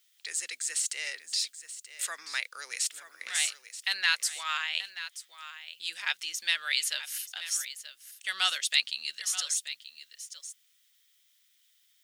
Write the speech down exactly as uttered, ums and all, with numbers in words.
as it existed, as it existed from my earliest memories. Right. Earliest and that's right. why and that's why you have these memories, you of, have these of memories of your mother spanking you that still spanking you that still